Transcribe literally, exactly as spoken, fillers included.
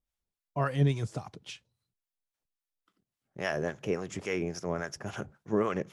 or ending in stoppage. Yeah, then Caitlin Chookagian is the one that's going to ruin it